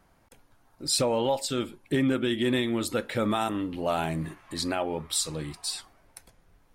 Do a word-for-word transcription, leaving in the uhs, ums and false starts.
So a lot of "in the beginning was the command" line is now obsolete.